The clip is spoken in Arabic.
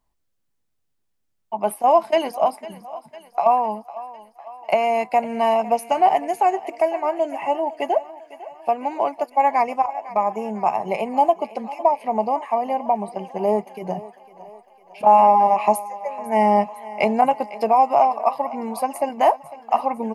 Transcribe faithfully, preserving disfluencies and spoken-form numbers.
بس هو خلص اصلا. اه. آه، كان. بس انا الناس قعدت تتكلم عنه انه حلو وكده، فالمهم قلت اتفرج عليه بع- بعدين بقى، لان انا كنت متابعه في رمضان حوالي اربع مسلسلات كده. فحسيت ان ان انا كنت بقعد بقى اخرج من المسلسل ده، اخرج من